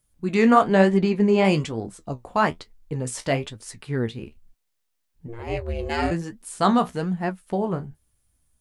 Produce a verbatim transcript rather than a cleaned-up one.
We do not know that even the angels are quite in a state of security. Nay, we know that some of them have fallen.